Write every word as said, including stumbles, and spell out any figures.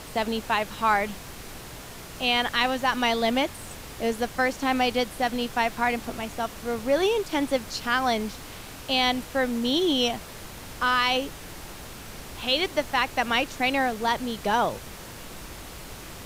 seventy-five hard. And I was at my limits. It was the first time I did seventy-five hard and put myself through a really intensive challenge. And for me, I hated the fact that my trainer let me go.